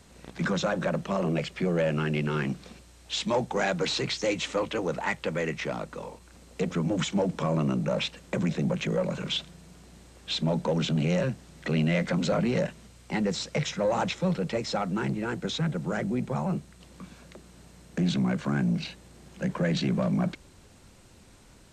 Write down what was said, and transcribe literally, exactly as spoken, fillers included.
Because I've got a Polynex Pure Air ninety-nine smoke grabber six-stage filter with activated charcoal. It removes smoke, pollen, and dust. Everything but your relatives. Smoke goes in here, clean air comes out here. And its extra-large filter takes out ninety-nine percent of ragweed pollen. These are my friends. They're crazy about my...